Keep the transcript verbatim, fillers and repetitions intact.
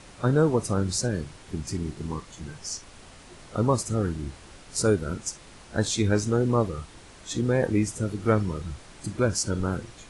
I know what I am saying, continued the Marchioness. I must hurry you, so that, as she has no mother, she may at least have a grandmother to bless her marriage.